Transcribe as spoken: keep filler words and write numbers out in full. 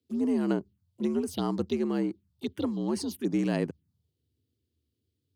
എങ്ങനെയാണ് നിങ്ങൾ സാമ്പത്തികമായി ഇത്ര മോശം സ്ഥിതിയിലായത്?